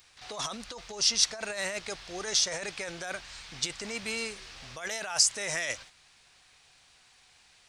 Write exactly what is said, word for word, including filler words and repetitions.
तो हम तो कोशिश कर रहे हैं कि पूरे शहर के अंदर जितनी भी बड़े रास्ते हैं